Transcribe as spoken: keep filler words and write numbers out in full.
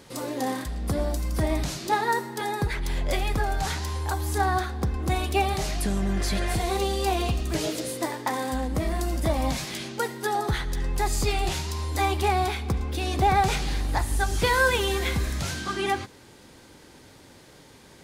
몰라도 돼 나쁜 의도 없어 내겐 도망칠 이십팔 reasons 다 아는데 왜 또 다시 내게 기대 낯선 feeling